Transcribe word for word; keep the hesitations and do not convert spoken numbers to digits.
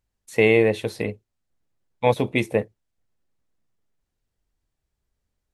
Sí, de hecho sí. ¿Cómo supiste?